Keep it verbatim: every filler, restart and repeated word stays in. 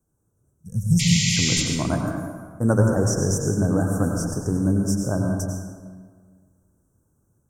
Somewhat demonic. In other cases, there's no reference to demons, and